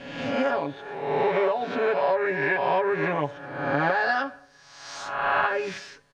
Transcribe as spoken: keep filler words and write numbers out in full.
Ultimate original.